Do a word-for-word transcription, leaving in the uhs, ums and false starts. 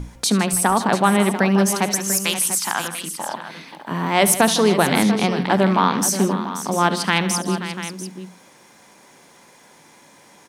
to myself, I wanted to bring those types of spaces to other people, uh, especially women and other moms who a lot of times we